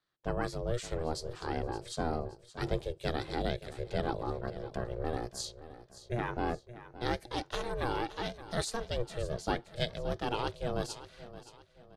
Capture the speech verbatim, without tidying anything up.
the resolution wasn't high enough, so I think you'd get a headache if you did it longer than thirty minutes. Yeah. But, like, I, I don't know, I, I, there's something to this, like, it, with that Oculus,